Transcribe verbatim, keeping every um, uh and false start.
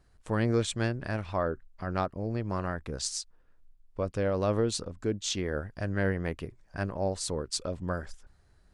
For Englishmen at heart are not only monarchists, but they are lovers of good cheer and merrymaking and all sorts of mirth.